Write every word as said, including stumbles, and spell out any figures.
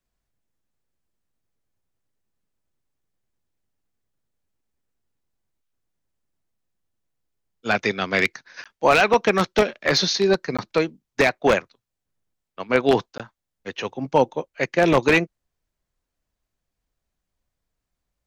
Latinoamérica. Por algo que no estoy, eso sí de que no estoy de acuerdo, no me gusta, me choca un poco, es que a los gringos,